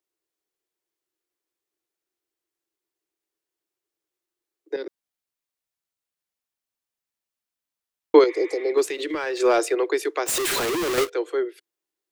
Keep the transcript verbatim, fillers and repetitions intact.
Pô, eu eu também gostei demais de lá, assim, eu não conheci o Pacífico ainda, né, então foi